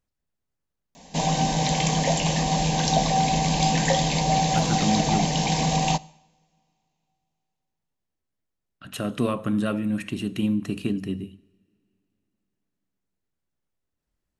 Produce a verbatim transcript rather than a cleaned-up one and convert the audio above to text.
अच्छा, तो आप पंजाब यूनिवर्सिटी से टीम थे, खेलते थे।